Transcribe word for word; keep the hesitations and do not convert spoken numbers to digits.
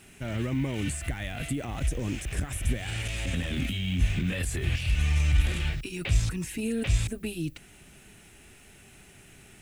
Ramones-Skyer, Die Art und Kraftwerk. N L E Message. You can feel the beat.